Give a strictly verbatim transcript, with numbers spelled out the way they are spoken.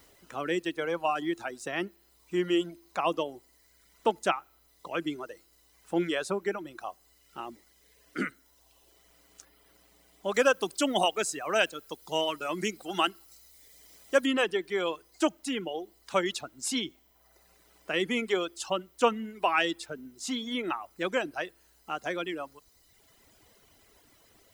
求你藉著你話語提醒、勸勉、教導、督責、改變我哋。奉耶穌基督名求，阿門。我記得讀中學嘅時候咧，就讀過兩篇古文，一篇咧就叫《燭之武退秦師》，第二篇叫《晉晉敗秦師伊淆》。有幾人睇啊？睇過呢兩本？